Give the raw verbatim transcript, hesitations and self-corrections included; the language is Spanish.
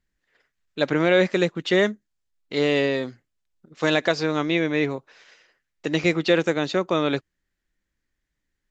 La primera vez que la escuché eh, fue en la casa de un amigo y me dijo, tenés que escuchar esta canción cuando la